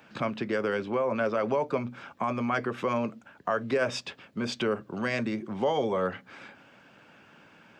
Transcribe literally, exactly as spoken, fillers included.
come together as well. And as I welcome on the microphone our guest, Mister Randy Voller.